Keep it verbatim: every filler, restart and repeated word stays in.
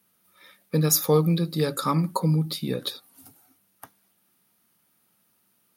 wenn das folgende Diagramm kommutiert.